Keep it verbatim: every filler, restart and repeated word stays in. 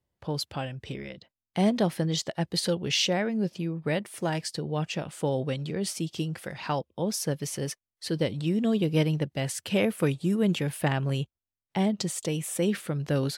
postpartum period. And I'll finish the episode with sharing with you red flags to watch out for when you're seeking for help or services so that you know you're getting the best care for you and your family, and to stay safe from those